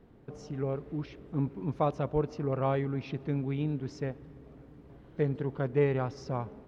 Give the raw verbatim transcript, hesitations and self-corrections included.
porților, uși, în, în fața porților raiului și tânguindu-se pentru căderea sa.